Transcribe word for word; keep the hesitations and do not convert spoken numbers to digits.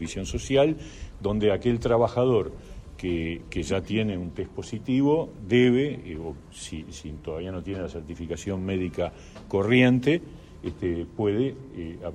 Visión social, donde aquel trabajador que, que ya tiene un test positivo debe, eh, o si, si todavía no tiene la certificación médica corriente, este, puede eh,